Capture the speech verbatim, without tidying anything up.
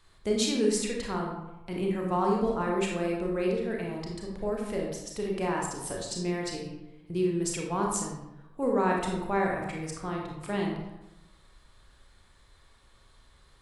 Then she loosed her tongue, and in her voluble Irish way berated her aunt until poor Phibbs stood aghast at such temerity, and even Mister Watson, who arrived to inquire after his client and friend,